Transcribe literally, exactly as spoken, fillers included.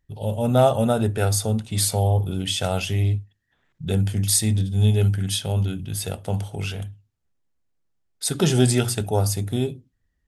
On on a, on a des personnes qui sont euh, chargées d'impulser, de donner l'impulsion de, de certains projets. Ce que je veux dire, c'est quoi? C'est que